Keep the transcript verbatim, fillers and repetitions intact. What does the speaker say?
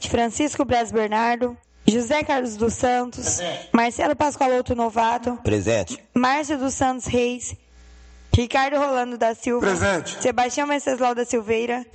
Francisco Braz Bernardo, José Carlos dos Santos, Marcelo Pascoaloto Novato, presente. Márcio dos Santos Reis, Ricardo Rolando da Silva, presente. Sebastião Venceslau da Silveira,